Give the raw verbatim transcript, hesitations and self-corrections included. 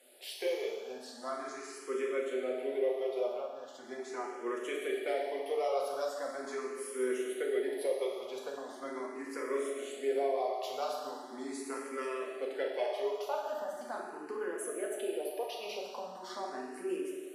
cztery, więc należy się spodziewać, że na drugi rok będzie naprawdę jeszcze większa uroczystość. Ta kultura lasowacka będzie od szóstego lipca do dwudziestego ósmego lipca rozbrzmiewała w trzynastu miejscach na Podkarpaciu. Czwarty Festiwal Kultury Lasowiackiej rozpocznie się w Kąpuszowem w